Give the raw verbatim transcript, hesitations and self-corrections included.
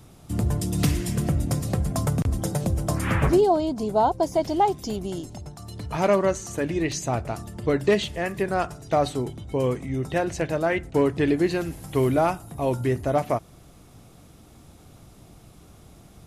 V O A Diva په سټلایټ ټي وي هر ورځ څلورویشت ساعته په ډش انټینا تاسو په یوټل سټلایټ په ټلویزیون تولا او به طرفه